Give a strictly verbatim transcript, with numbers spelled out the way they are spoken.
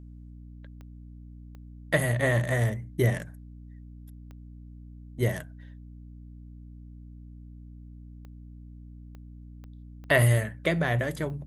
À à à, dạ dạ. À, cái bài đó trong